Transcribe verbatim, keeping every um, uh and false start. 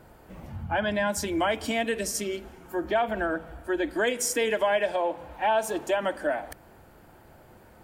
I'm announcing my candidacy for governor for the great state of Idaho as a Democrat.